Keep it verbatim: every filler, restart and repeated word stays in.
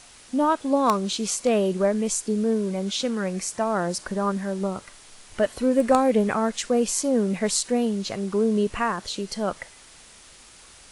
Not long she stayed where misty moon and shimmering stars could on her look, but through the garden archway soon her strange and gloomy path she took.